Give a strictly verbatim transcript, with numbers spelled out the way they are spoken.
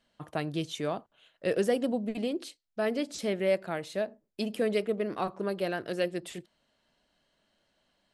geçiyor. Ee, özellikle bu bilinç bence çevreye karşı. İlk öncelikle benim aklıma gelen özellikle Türk